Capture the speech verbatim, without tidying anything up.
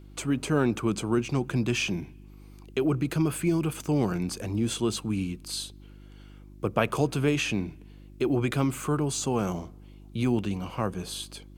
to return to its original condition, it would become a field of thorns and useless weeds. But by cultivation, it will become fertile soil, yielding a harvest.